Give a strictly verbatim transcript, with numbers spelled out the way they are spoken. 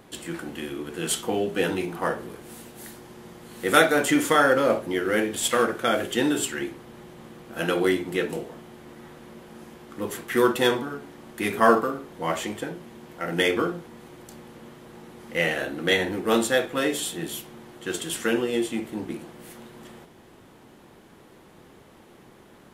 You can do with this cold bending hardwood. If I got you fired up and you're ready to start a cottage industry, I know where you can get more. Look for Pure Timber, Gig Harbor, Washington, our neighbor. And the man who runs that place is just as friendly as you can be.